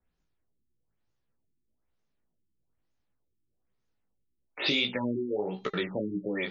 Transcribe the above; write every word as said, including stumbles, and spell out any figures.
Sí, tengo precisamente